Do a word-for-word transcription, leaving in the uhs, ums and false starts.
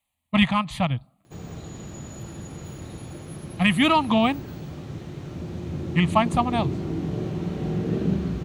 but you can't shut it. And if you don't go in, he'll find someone else.